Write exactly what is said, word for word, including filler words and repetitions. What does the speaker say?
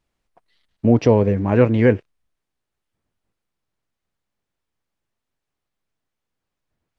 mucho de mayor nivel.